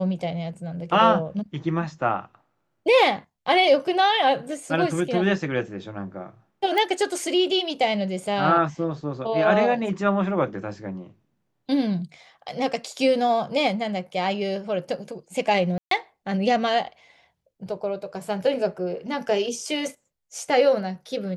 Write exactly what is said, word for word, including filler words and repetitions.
みたいなやつなんだけあ、ど、な行きました。ねえ、あれよくない？あ、私すあれ飛び、ごい好きなの。飛び出してくるやつでしょ、なんか。そうなんかちょっと スリーディー みたいのでさ、ああ、そうそうそう。え、あれがね、こ一番面白かったよ、確かに。う、うん、なんか気球のね、なんだっけ、ああいう、ほら、と、と、世界のね、あの山のところとかさ、とにかくなんか一周したような気分